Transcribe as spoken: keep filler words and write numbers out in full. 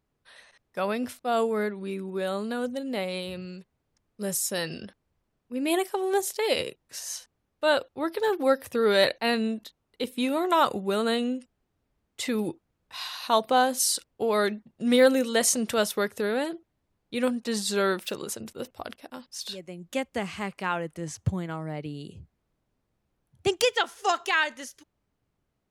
Going forward, we will know the name. Listen, we made a couple mistakes, but we're gonna work through it, and if you are not willing to help us or merely listen to us work through it, you don't deserve to listen to this podcast. Yeah, then get the heck out at this point already. Then get the fuck out at this point.